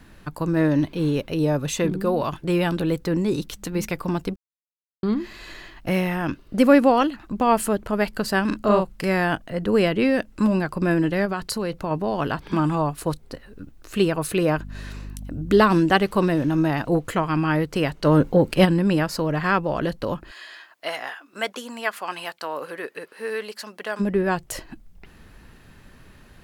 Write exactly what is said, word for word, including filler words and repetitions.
kommun i, i över tjugo mm. år. Det är ju ändå lite unikt. Vi ska komma till. Mm. Eh, det var ju val bara för ett par veckor sedan mm. och eh, då är det ju många kommuner, det har varit så i ett par val att man har fått fler och fler blandade kommuner med oklara majoriteter och, och ännu mer så det här valet då. Eh, med din erfarenhet och hur, du, hur liksom bedömer du att